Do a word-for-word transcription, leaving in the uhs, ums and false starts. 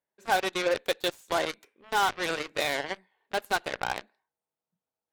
how to do it, but just like not really there. That's not their vibe.